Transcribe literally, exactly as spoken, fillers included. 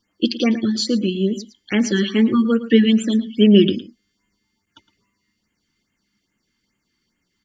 It can also be used as a hangover prevention remedy.